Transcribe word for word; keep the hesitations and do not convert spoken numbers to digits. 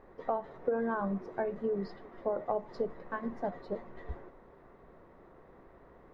Of pronouns are used for object and subject.